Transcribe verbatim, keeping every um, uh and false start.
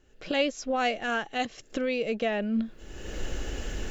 Place white at F three again.